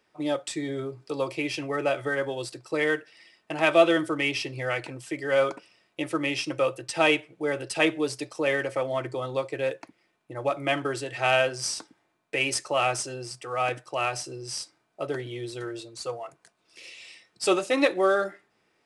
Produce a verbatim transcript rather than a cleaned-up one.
me up to the location where that variable was declared. And I have other information here. I can figure out information about the type, where the type was declared if I want to go and look at it, you know, what members it has, base classes, derived classes, other users, and so on. So the thing that we're